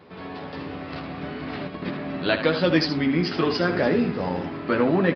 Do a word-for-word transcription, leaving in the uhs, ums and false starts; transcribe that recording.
La caja de suministros ha caído, pero un